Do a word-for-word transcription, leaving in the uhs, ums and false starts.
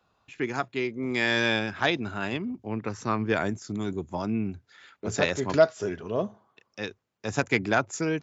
Spiel gehabt gegen äh, Heidenheim und das haben wir eins zu null gewonnen. Es hat geglatzelt, oder? Äh, es hat geglatzelt.